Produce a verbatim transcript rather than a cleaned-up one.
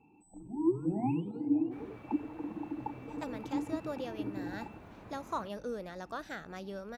แต่มันแค่เสื้อตัวเดียวเองนะแล้วของอย่างอื่นนะเราก็หามาเยอะ